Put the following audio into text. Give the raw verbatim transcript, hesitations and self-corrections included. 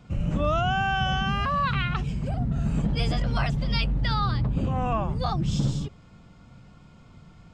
This is worse than I thought. Oh. Whoa, sh